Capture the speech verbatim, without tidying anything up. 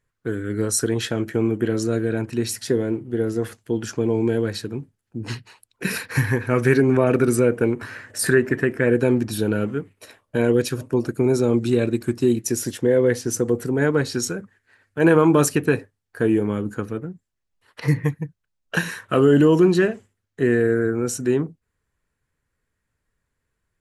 Ee, Galatasaray'ın şampiyonluğu biraz daha garantileştikçe ben biraz da futbol düşmanı olmaya başladım. Haberin vardır zaten. Sürekli tekrar eden bir düzen abi. Fenerbahçe futbol takımı ne zaman bir yerde kötüye gitse, sıçmaya başlasa, batırmaya başlasa ben hemen baskete kayıyorum abi kafada. Abi öyle olunca ee, nasıl diyeyim?